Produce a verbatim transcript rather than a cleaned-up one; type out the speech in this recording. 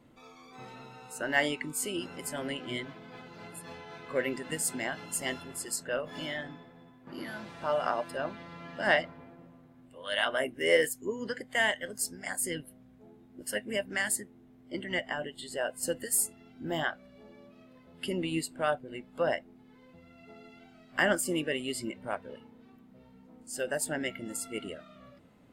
So now you can see it's only in, according to this map, San Francisco and, you know, Palo Alto. But pull it out like this. Ooh, look at that. It looks massive. Looks like we have massive internet outages out. So this map can be used properly, but I don't see anybody using it properly. So that's why I'm making this video.